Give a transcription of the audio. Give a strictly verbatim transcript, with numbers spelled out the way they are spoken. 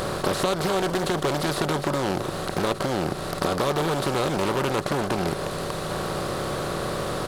అసాధ్యం అనిపించే పని చేసేటప్పుడు నాకు అగాధం అంచున నిలబడినట్లు ఉంటుంది.